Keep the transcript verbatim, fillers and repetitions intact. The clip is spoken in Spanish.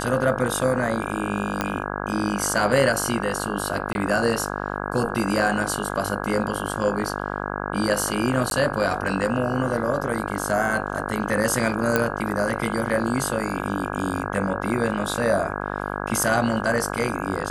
ser otra persona y, y, y saber así de sus actividades cotidianas, sus pasatiempos, sus hobbies. Y así, no sé, pues aprendemos uno del otro y quizás te interesen algunas de las actividades que yo realizo y, y, y te motives, no sé, a quizás a montar skate y eso.